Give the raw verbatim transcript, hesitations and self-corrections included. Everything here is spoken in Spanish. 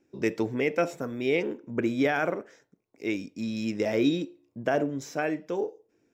de tus metas también, brillar eh, y de ahí dar un salto